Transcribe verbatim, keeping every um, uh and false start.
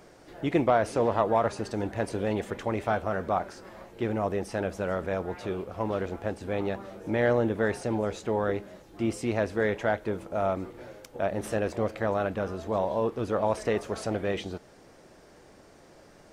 You can buy a solar hot water system in Pennsylvania for twenty-five hundred bucks, given all the incentives that are available to homeowners in Pennsylvania. Maryland, a very similar story. D C has very attractive um, uh, incentives. North Carolina does as well. Oh, those are all states where Sunovations